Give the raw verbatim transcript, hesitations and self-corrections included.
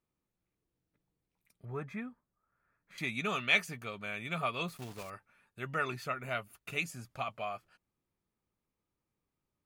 Would you? Shit, you know in Mexico, man, you know how those fools are. They're barely starting to have cases pop off.